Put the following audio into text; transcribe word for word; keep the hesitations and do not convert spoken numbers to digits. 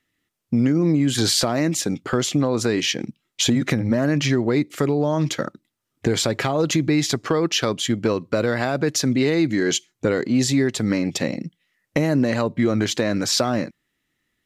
Noom uses science and personalization so you can manage your weight for the long term. Their psychology-based approach helps you build better habits and behaviors that are easier to maintain. And they help you understand the science.